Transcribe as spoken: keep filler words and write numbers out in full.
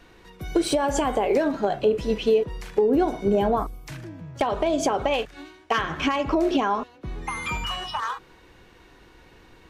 不需要下载任何 A P P， 不用联网。小贝，小贝，打开空调。